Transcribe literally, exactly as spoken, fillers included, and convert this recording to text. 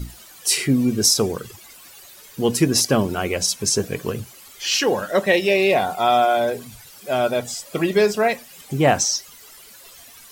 to the sword. Well, to the stone, I guess, specifically. Sure. Okay, yeah, yeah, yeah. Uh, uh, that's three biz, right? Yes.